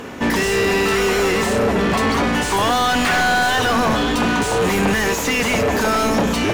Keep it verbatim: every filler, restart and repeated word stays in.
போனாலும் நின்னு சிரிக்கும்